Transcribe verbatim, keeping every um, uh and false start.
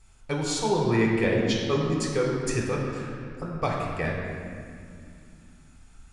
I will solemnly engage only to go thither and back again.